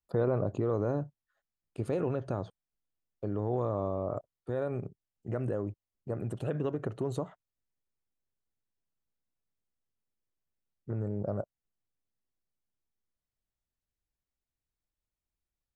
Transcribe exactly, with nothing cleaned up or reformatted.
فعلا اكيرا ده كفايه الاغنيه بتاعته اللي هو فعلا جامده قوي. جامد. انت بتحب طب الكرتون صح؟ من ال... انا